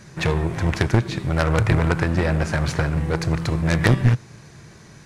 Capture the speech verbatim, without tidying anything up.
ትምህርት ቤቶች ምናልባት የበለጠ እንጂ ያነሰ አይመስለንም በትምህርቱ ነገር